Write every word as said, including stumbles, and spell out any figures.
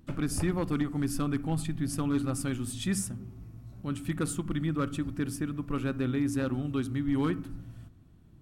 Supressivo, autoria Comissão de Constituição, Legislação e Justiça, onde fica suprimido o artigo terceiro do projeto de lei zero um barra dois mil e oito,